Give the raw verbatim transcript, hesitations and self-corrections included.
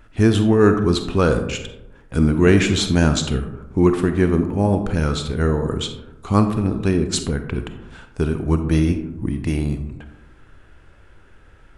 His word was pledged, and the gracious master, who had forgiven all past errors, confidently expected that it would be redeemed.